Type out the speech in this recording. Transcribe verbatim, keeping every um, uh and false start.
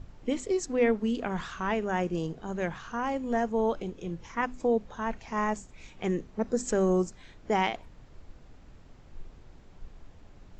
This is where we are highlighting other high-level and impactful podcasts and episodes that